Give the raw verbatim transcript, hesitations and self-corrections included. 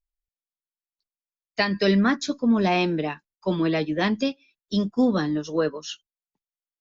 Tanto el macho como la hembra, como el ayudante, incuban los huevos.